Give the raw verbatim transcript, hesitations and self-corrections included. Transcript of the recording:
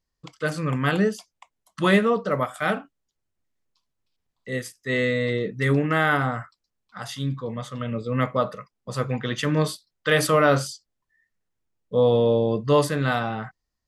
clases normales, puedo trabajar este, de una a cinco, más o menos, de una a cuatro. O sea, con que le echemos tres horas o dos en la,